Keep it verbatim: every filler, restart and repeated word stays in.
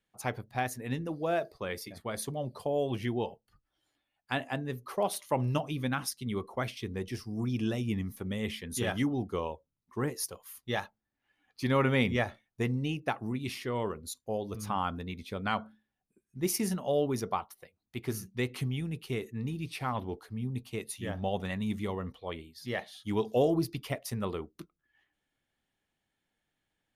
type of person. And in the workplace, it's yeah. where someone calls you up and, and they've crossed from not even asking you a question. They're just relaying information. So yeah. you will go, great stuff. Yeah. Do you know what I mean? Yeah. They need that reassurance all the mm. time. They need each other. Now, this isn't always a bad thing because they communicate. A needy child will communicate to you yeah. more than any of your employees. Yes. You will always be kept in the loop.